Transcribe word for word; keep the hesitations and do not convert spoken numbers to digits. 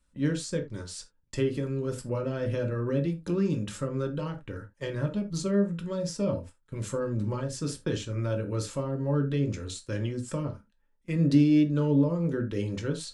your sickness, taken with what I had already gleaned from the doctor and had observed myself, confirmed my suspicion that it was far more dangerous than you thought. Indeed, no longer dangerous,